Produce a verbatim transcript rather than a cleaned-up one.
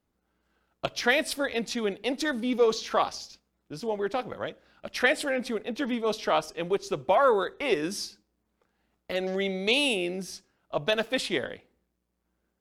A transfer into an inter vivos trust. This is the one we were talking about, right? A transfer into an inter vivos trust in which the borrower is and remains a beneficiary.